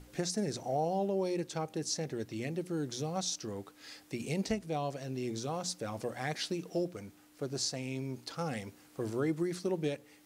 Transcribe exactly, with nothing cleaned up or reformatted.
Piston is all the way to top dead center. At the end of your exhaust stroke, the intake valve and the exhaust valve are actually open for the same time, for a very brief little bit,